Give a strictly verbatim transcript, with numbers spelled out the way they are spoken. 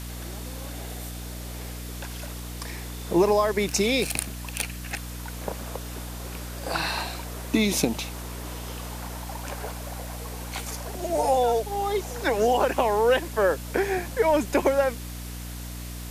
A little R B T. Decent. Whoa! What a ripper! He almost tore that